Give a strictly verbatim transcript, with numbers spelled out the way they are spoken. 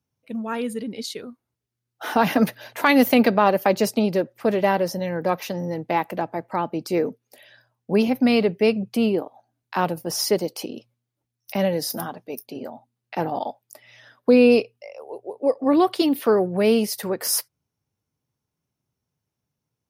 And why is it an issue? I'm trying to think about if I just need to put it out as an introduction and then back it up. I probably do. We have made a big deal out of acidity, and it is not a big deal at all. We, we're looking for ways to explain